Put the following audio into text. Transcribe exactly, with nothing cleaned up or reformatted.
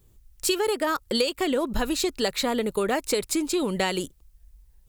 చివరగా, లేఖలో భవిష్యత్ లక్ష్యాలను కూడా చర్చించి ఉండాలి.